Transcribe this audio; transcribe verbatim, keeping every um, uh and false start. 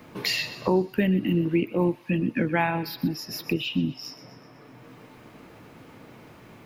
Open and reopen aroused my suspicions.